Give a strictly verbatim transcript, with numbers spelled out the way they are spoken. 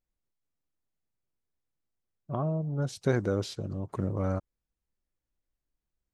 اه الناس تهدى، بس انا ممكن ابقى